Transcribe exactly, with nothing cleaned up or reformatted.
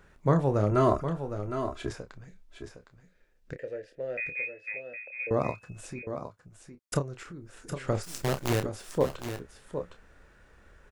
Marvel thou not, marvel thou not, she said to me, she said to me. Because I smile, because I smile. Raoul can see, Raoul can see. It's on the truth. It trusts not yet its foot, yet its foot.